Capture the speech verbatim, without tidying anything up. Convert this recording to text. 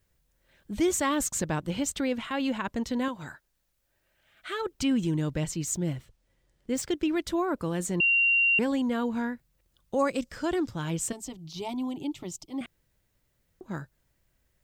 This asks about the history of how you happen to know her. How do you know Bessie Smith? This could be rhetorical, as in, really know her? Or it could imply a sense of genuine interest in her.